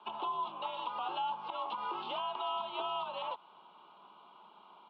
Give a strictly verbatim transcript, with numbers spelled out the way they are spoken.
Tú del palacio, ya no llores.